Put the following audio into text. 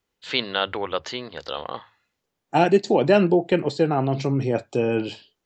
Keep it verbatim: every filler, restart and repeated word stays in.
Finna dolda ting heter den, va? Ja, det är två. Den boken och så är en annan som heter